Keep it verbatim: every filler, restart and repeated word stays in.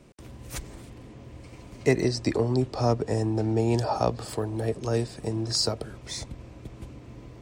It is the only pub and the main hub for nightlife in the suburbs.